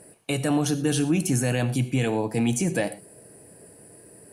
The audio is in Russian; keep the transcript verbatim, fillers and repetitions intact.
Это может даже выйти за рамки Первого комитета